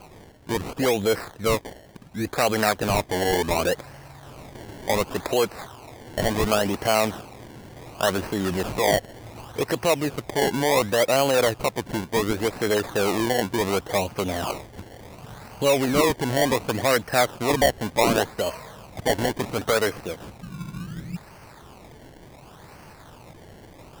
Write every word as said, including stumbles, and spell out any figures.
would feel this, though you're probably not going to have to worry about it. On the supports, one hundred ninety pounds, obviously with this salt. It could probably support more, but I only had a couple cheeseburgers yesterday, so we won't be able to tell for now. Well, we know it can handle some hard tasks. What about some finer stuff? About making some better stuff.